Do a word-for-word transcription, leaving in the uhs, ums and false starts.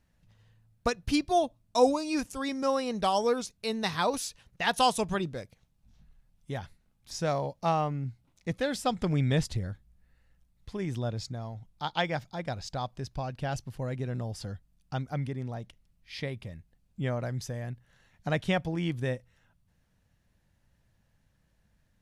But people owing you three million dollars in the house, that's also pretty big. Yeah. So um, if there's something we missed here, please let us know. I, I got I got to stop this podcast before I get an ulcer. I'm I'm getting like shaken. You know what I'm saying? And I can't believe that